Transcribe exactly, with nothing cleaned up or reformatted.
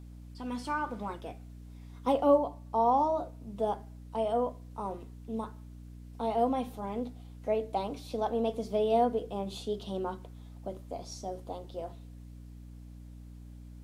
So I'm gonna start out the blanket. I owe all the I owe um my I owe my friend great thanks. She let me make this video and she came up with this. So thank you.